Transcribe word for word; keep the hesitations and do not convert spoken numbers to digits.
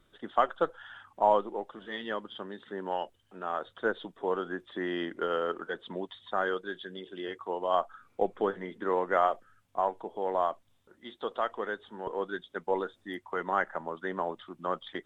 faktor, a od okruženja obično mislimo na stres u porodici, recimo utjecaj određenih lijekova, opojnih droga, alkohola, isto tako recimo određene bolesti koje majka možda ima u trudnoći,